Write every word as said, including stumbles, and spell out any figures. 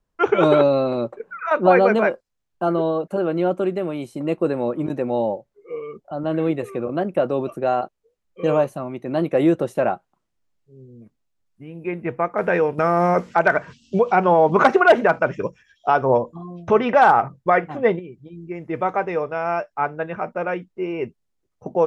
うん。あ、まあ、なんでも、怖い怖い怖い。あの、例えば鶏でもいいし、猫でも犬でも、あ、なんでもいいですけど、何か動物が平林さんを見て何か言うとしたら、うん、人間ってバカだよなあ。だから、むあの、昔話だったんですよ。あの、あー鳥が、まあ、はい。常に人間ってバカだよな、あんなに働いて、ここ